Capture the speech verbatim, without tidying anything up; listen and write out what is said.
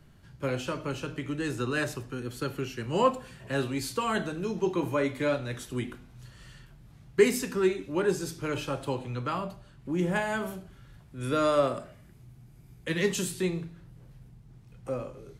Parashat Parashat Pikudei is the last of, of Sefer Shemot, as we start the new book of Vayikra next week. Basically, what is this parasha talking about? We have the an interesting uh,